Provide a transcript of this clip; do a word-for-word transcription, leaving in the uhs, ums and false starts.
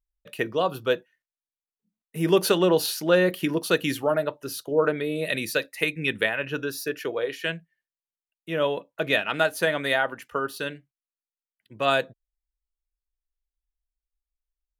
kid gloves, but he looks a little slick. He looks like he's running up the score to me, and he's like taking advantage of this situation. You know, again, I'm not saying I'm the average person, but